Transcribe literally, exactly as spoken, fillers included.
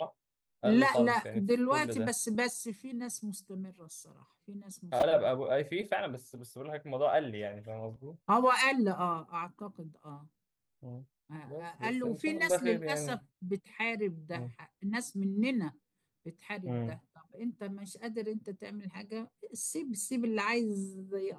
صح؟ قل لا خالص لا، يعني في كل دلوقتي ده. بس بس في ناس مستمرة الصراحة، في ناس اه لا مستمرة. بقى أبو- اي في فعلا، بس بس بقول لك الموضوع قل يعني، فاهم قصدي؟ هو قل اه اعتقد اه. مم. آه، آه، بس قال بس ان وفي شاء الله ناس خير للأسف يعني. بتحارب ده، مم. ح- ناس مننا بتحارب مم. ده. طب انت مش قادر انت تعمل حاجة، سيب سيب اللي عايز